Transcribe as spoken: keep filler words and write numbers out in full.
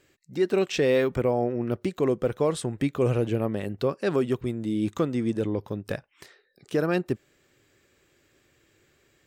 Dietro c'è però un piccolo percorso, un piccolo ragionamento e voglio quindi condividerlo con te. Chiaramente